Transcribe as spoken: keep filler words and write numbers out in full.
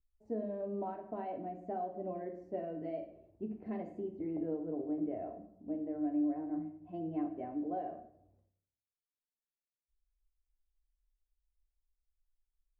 to modify it myself in order so that you can kind of see through the little window when they're running around or hanging out down below.